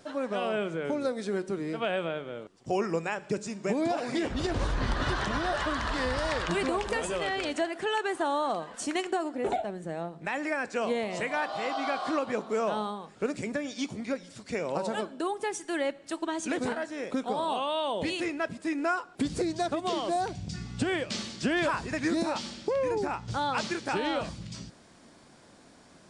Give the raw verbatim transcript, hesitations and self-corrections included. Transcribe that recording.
한번 해봐. 아, 해보세요. 볼 남겨진 외톨이. 해봐, 해봐, 해봐. 볼로 남겨진 외톨이. 뭐야, 이게, 이게, 이게 뭐야, 이게. 우리 노홍철 씨는 맞아, 맞아. 예전에 클럽에서 진행도 하고 그랬었다면서요. 난리가 났죠? 예. 제가 데뷔가 클럽이었고요. 어. 저는 굉장히 이 공기가 익숙해요. 아, 그럼 노홍철 씨도 랩 조금 하시겠어요? 랩 잘하지? 그러니까. 어. 비트 있나, 비트 있나? 비트 있나, 비트 있나? 제이요, 제이요. 타, 일단 리듬 타. 리듬 타. 앞뒤로 타. 제이요.